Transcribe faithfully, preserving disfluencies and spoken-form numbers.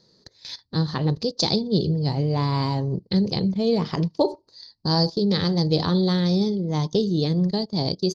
Ờ, họ làm cái trải nghiệm, gọi là, anh cảm thấy là hạnh phúc. Ờ, khi mà anh làm việc online á, là cái gì anh có thể chia